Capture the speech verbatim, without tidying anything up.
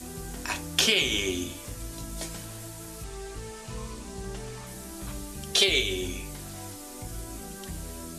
K. K.